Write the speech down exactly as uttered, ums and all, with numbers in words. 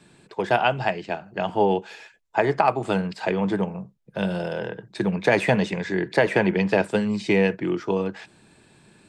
妥善安排一下，然后还是大部分采用这种呃这种债券的形式，债券里边再分一些，比如说